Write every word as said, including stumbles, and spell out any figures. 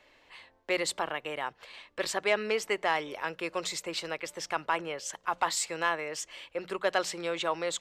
Pere Esparreguera, per saber amb més detall en què consisteixen aquestes campanyes apassionades, hem trucat al senyor Jaume